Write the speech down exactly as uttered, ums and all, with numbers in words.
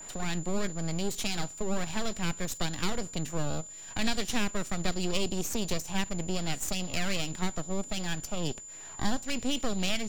were on board when the News Channel four helicopter spun out of control. Another chopper from W A B C just happened to be in that same area and caught the whole thing on tape. All three people managed